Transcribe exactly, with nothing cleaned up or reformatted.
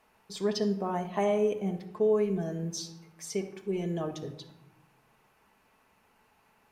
It was written by Hay and Kooymans, except where noted.